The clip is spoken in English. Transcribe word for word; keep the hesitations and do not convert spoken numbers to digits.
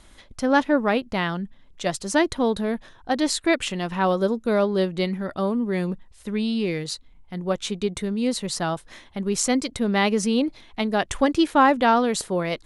to let her write down, just as I told her, a description of how a little girl lived in her own room three years, and what she did to amuse herself, and we sent it to a magazine and got twenty-five dollars for it.